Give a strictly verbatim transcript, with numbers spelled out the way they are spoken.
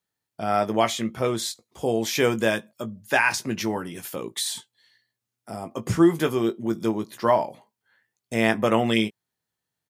Uh, the Washington Post poll showed that a vast majority of folks um, approved of the, with the withdrawal, and but only